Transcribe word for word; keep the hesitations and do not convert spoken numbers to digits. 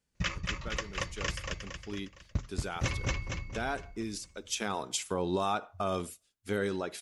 the bedroom is just a complete disaster. That is a challenge for a lot of very like